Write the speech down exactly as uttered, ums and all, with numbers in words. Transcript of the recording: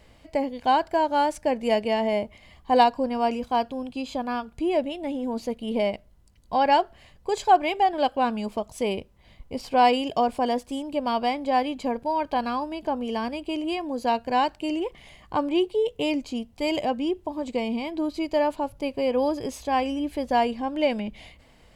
तहकीकात का आगाज़ कर दिया गया है। हलाक होने वाली खातून की शनाख्त भी अभी नहीं हो सकी है। और अब कुछ खबरें बैनुल अक़वामी उफ़क़ से। इसराइल और फ़लस्तीन के माबैन जारी झड़पों और तनाव में कमी लाने के लिए मुज़ाकरात के लिए अमरीकी एलची तेल अवीव पहुँच गए हैं। दूसरी तरफ हफ्ते के रोज़ इसराइली फ़िज़ाई हमले में